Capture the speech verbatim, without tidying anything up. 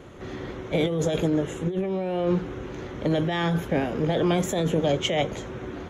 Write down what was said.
And it was like in the living room, in the bathroom. Like my son's room, I checked.